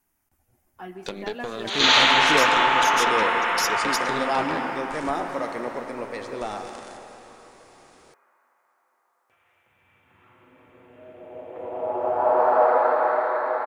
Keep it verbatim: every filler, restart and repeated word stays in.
Al visitar la ciudad... Que sí, estem davant del tema, però que no portem el pes de la...